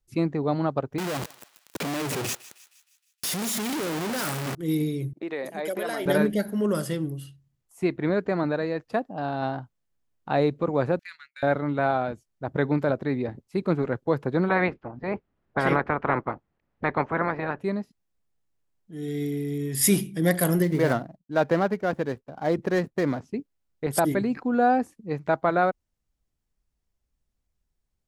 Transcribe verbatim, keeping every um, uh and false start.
Siguiente, jugamos una partida. ¿Qué me dices? Sí, sí, de una. Eh, Mire, ahí te voy a explícame la mandar al- dinámica, cómo lo hacemos. Sí, primero te voy a mandar ahí al chat, a- ahí por WhatsApp, te voy a mandar las, las preguntas de la trivia, sí, con sus respuestas. Yo no las he visto, ¿sí? Para no Sí, estar trampa. ¿Me confirmas si ya las tienes? eh, sí, ahí me acabaron de llegar. Mira, la temática va a ser esta. Hay tres temas, ¿sí? Está Sí, películas, está palabras